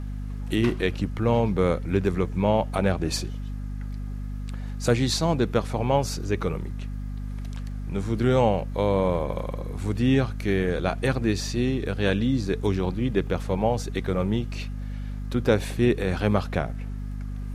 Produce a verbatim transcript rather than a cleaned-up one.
et, et qui plombe le développement en R D C. S'agissant des performances économiques, nous voudrions euh, vous dire que la R D C réalise aujourd'hui des performances économiques tout à fait euh, remarquables.